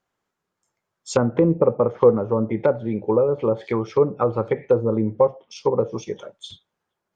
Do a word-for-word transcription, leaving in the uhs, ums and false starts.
S'entén per persones o entitats vinculades les que ho són als efectes de l'impost sobre societats.